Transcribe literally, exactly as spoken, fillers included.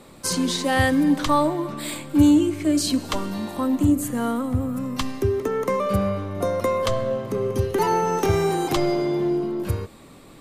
去山头，你何须慌慌地走？